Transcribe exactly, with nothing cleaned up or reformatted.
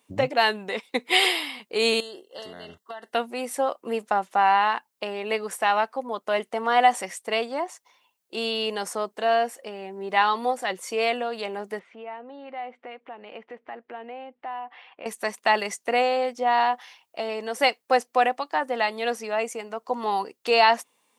de grande. Y en el Claro. cuarto piso, mi papá eh, le gustaba como todo el tema de las estrellas y nosotras eh, mirábamos al cielo y él nos decía, mira, este plane este está el planeta, esta está la estrella, eh, no sé, pues por épocas del año nos iba diciendo como qué